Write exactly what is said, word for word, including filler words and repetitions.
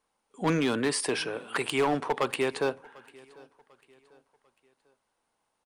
Unionistische Regierung propagierte.